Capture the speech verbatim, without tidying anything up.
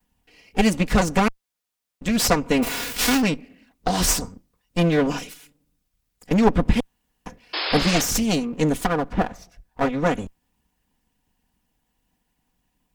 It is because God will do something truly awesome in your life. And you will prepare for that. And He is seeing in the final test. Are you ready?